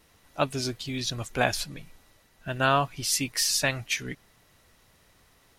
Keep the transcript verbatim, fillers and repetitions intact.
Others accused him of blasphemy, and now he seeks sanctuary.